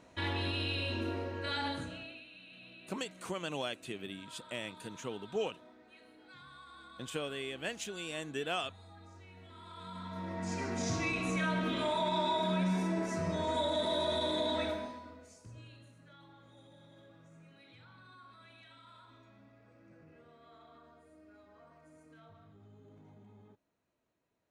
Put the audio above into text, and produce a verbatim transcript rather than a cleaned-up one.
commit criminal activities and control the border. And so they eventually ended up